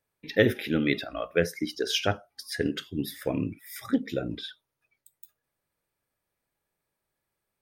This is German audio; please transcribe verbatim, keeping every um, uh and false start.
elf Kilometer nordwestlich des Stadtzentrums von Frydland.